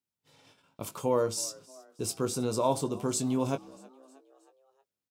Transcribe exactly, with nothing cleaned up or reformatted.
Of course, this person is also the person you will have